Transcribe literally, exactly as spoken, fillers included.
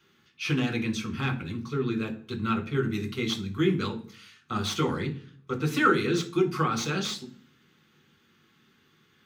shenanigans from happening. Clearly that did not appear to be the case in the Greenbelt uh, story. But the theory is good process